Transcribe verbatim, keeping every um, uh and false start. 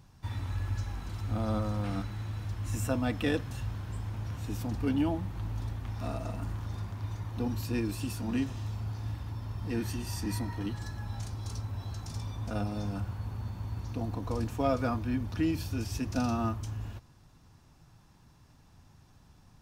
Euh, c'est sa maquette, c'est son pognon, euh, donc c'est aussi son livre, et aussi c'est son prix. Euh, donc encore une fois, Vermilion Cliffs, c'est un...